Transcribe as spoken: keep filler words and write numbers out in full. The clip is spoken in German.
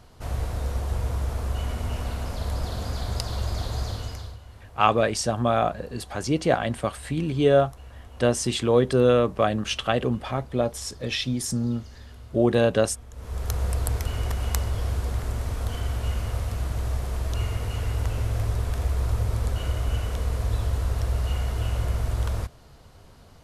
Aber ich sag mal, es passiert ja einfach viel hier, dass sich Leute bei einem Streit um den Parkplatz erschießen oder dass